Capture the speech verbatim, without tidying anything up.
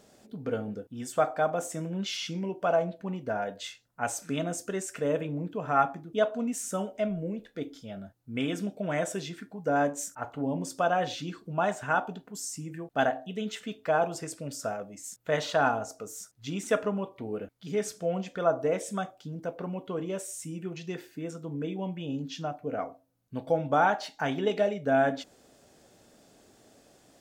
muito branda, e isso acaba sendo um estímulo para a impunidade. As penas prescrevem muito rápido e a punição é muito pequena. Mesmo com essas dificuldades, atuamos para agir o mais rápido possível para identificar os responsáveis. Fecha aspas, disse a promotora, que responde pela décima quinta Promotoria Civil de Defesa do Meio Ambiente Natural. No combate à ilegalidade,